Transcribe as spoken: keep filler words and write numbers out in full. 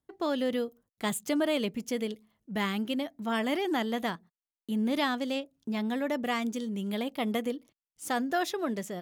പോലൊരു കസ്റ്റമറെ ലഭിച്ചതിൽ ബാങ്കിന് വളരെ നല്ലതാ. ഇന്ന് രാവിലെ ഞങ്ങളുടെ ബ്രാഞ്ചിൽ നിങ്ങളെ കണ്ടതിൽ സന്തോഷമുണ്ട്, സർ!